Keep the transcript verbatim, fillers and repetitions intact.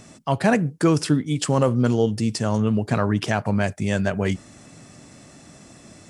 I'll kind of go through each one of them in a little detail, and then we'll kind of recap them at the end. That way